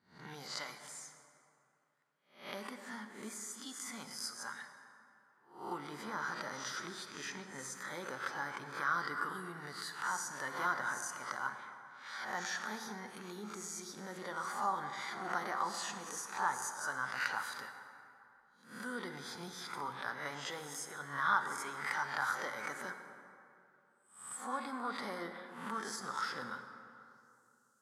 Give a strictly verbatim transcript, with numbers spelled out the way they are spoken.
Mir Jace. Agatha biss die Zähne zusammen. Olivia hatte ein schlicht geschnittenes Trägerkleid in Jadegrün mit passender Jadehalskette an. Beim Sprechen lehnte sie sich immer wieder nach vorn, wobei der Ausschnitt des Kleids auseinanderklaffte. Würde mich nicht wundern, wenn James ihren Nabel sehen kann, dachte Agatha. Vor dem Hotel wurde es noch schlimmer.